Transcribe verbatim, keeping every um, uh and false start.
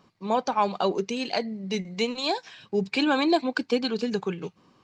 مطعم او اوتيل قد الدنيا، وبكلمه منك ممكن تهدي الاوتيل ده كله.